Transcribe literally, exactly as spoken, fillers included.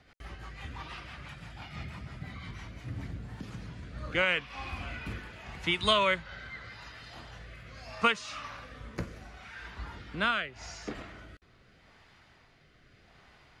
Good. Feet lower. Push. Nice.